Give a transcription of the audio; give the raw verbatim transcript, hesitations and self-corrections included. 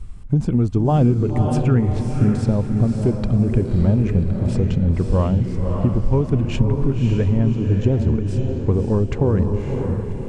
Vincent was delighted, but considering himself unfit to undertake the management of such an enterprise, he proposed that it should be put into the hands of the Jesuits for the Oratorian.